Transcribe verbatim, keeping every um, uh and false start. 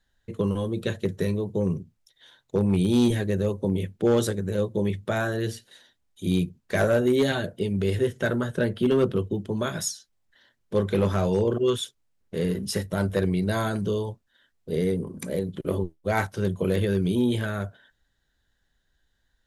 económicas que tengo con, con mi hija, que tengo con mi esposa, que tengo con mis padres. Y cada día, en vez de estar más tranquilo, me preocupo más, porque los ahorros eh, se están terminando, eh, eh, los gastos del colegio de mi hija,